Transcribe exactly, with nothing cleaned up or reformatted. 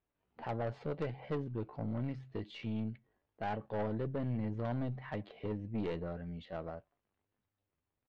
توسط حزب کمونیست چین در قالب نظام تک حزبی اداره می‌شود.